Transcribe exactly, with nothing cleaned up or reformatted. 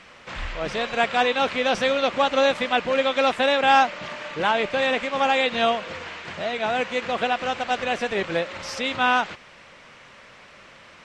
Pues entra Kalinowski, dos segundos, cuatro décimas. El público que lo celebra. La victoria del equipo malagueño. Venga, a ver quién coge la pelota para tirar ese triple. Sima.